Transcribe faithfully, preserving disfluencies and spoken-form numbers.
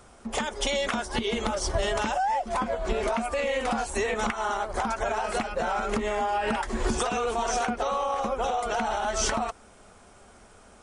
Kapki masti mastema, kapki masti mastema, kakra zadamiya, zalfa shato dola.